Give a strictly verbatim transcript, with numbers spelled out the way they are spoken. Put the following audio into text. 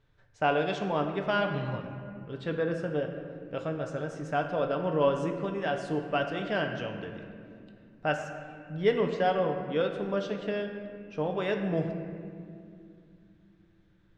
سلایقشون با هم دیگه فرق میکنه. چه برسه به بخواید مثلا سیصد تا آدم رو راضی کنید از صحبتایی که انجام دادید. پس یه نکته رو یادتون باشه که شما باید مح...